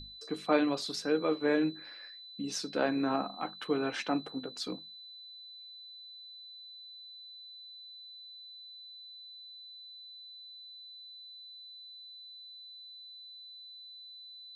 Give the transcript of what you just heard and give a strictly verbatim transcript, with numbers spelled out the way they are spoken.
gefallen, was du selber wählen. Wie ist so dein äh, aktueller Standpunkt dazu?